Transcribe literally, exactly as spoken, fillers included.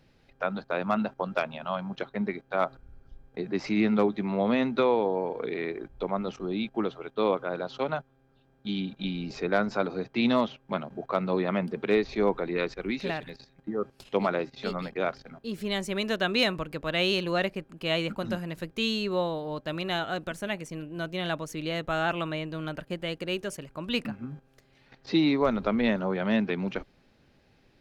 dando esta demanda espontánea, ¿no? Hay mucha gente que está eh, decidiendo a último momento, eh, tomando su vehículo, sobre todo acá de la zona, y, y se lanza a los destinos, bueno, buscando obviamente precio, calidad de servicios, claro. Y en ese sentido toma la decisión y, dónde quedarse, ¿no? Y financiamiento también, porque por ahí hay lugares que, que hay descuentos uh-huh. en efectivo, o también hay personas que si no tienen la posibilidad de pagarlo mediante una tarjeta de crédito, se les complica. Uh-huh. Sí, bueno, también, obviamente, hay muchas